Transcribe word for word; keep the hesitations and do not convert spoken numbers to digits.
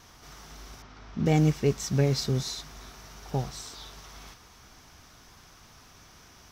benefits versus cost.